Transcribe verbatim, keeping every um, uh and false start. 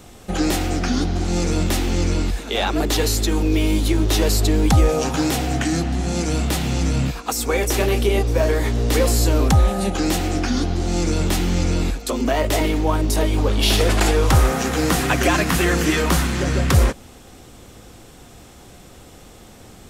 Yeah, I'ma just do me, you just do you. I swear it's gonna get better real soon. Don't let anyone tell you what you should do. I got a clear view.